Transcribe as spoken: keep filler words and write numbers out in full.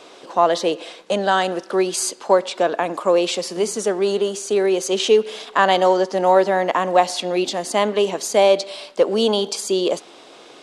equality in line with Greece, Portugal and Croatia. So this is a really serious issue, and I know that the Northern and Western Regional Assembly have said that we need to see a